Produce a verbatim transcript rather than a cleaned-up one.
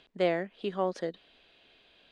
There he halted.